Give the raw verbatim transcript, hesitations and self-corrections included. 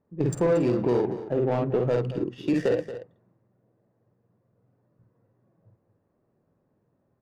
Before you go, I want to hug you, she said.